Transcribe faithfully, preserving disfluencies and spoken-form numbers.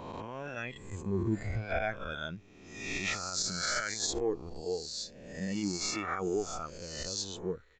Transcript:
Alright, move back then. We got some sword holes, and you will see how Wolf out there does his work.